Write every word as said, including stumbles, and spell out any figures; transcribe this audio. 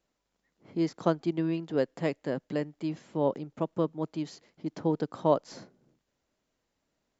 he is continuing to attack the plaintiff for improper motives he told the courts